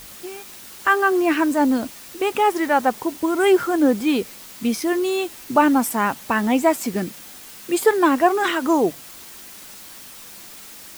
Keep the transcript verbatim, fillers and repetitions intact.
आं आंनि हान्जानो बे गाज्रि रादाबखौ बोरै होनो दि बिसोरनि बानासआ बाङाइ जासिगोन? बिसोर नागारनो हागौ।